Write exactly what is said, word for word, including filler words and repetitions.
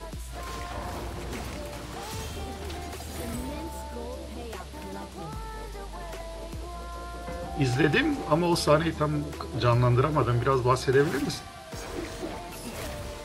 İzledim ama o sahneyi tam canlandıramadım. Biraz bahsedebilir misin?